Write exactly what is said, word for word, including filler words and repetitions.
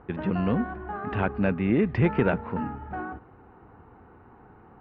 এর জন্য ঢাকনা দিয়ে ঢেকে রাখুন।